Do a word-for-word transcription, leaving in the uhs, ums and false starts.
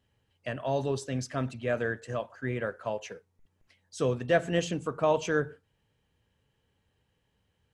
And all those things come together to help create our culture. So the definition for culture